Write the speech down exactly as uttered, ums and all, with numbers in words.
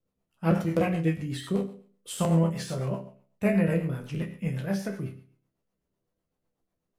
Altri brani del disco sono E sarò, Tenera immagine e Resta qui.